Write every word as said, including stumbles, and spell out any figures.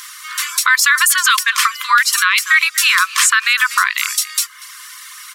Our service is open from four to nine thirty p m Sunday to Friday.